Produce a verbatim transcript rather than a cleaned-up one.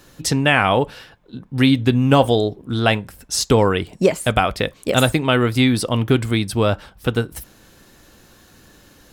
to now read the novel length story yes. about it. Yes. And I think my reviews on Goodreads were for the